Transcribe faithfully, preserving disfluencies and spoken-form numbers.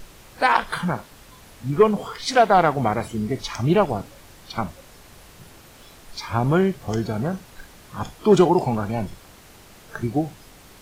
딱 하나. 이건 확실하다라고 말할 수 있는 게 잠이라고 하죠. 잠. 잠을 덜 자면 압도적으로 건강에 안 좋다. 그리고